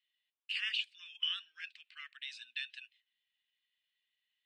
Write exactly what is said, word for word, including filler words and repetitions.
Cash flow on rental properties in Denton